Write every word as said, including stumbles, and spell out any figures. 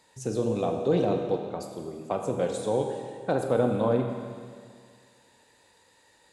sezonul al doilea al podcastului Față Verso, care sperăm noi